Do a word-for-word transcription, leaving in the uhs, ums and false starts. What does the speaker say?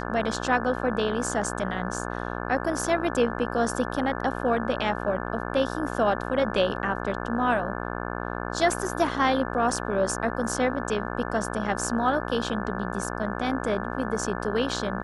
by the struggle for daily sustenance, are conservative because they cannot afford the effort of taking thought for the day after tomorrow. Just as the highly prosperous are conservative because they have small occasion to be discontented with the situation